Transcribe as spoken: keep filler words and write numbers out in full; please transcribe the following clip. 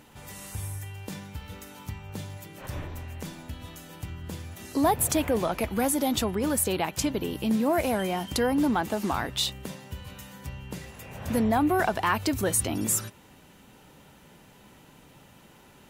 Let's take a look at residential real estate activity in your area during the month of March. The number of active listings,